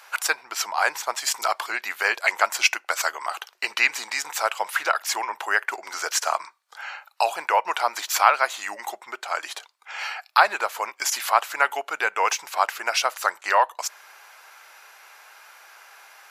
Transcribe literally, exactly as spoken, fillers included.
vierzehnten bis zum einundzwanzigsten April die Welt ein ganzes Stück besser gemacht, indem sie in diesem Zeitraum viele Aktionen und Projekte umgesetzt haben. Auch in Dortmund haben sich zahlreiche Jugendgruppen beteiligt. Eine davon ist die Pfadfindergruppe der Deutschen Pfadfinderschaft Sankt Georg aus